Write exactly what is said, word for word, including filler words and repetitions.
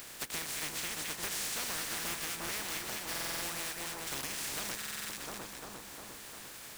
Summer, summer, summer, summer, summer, summer, summer.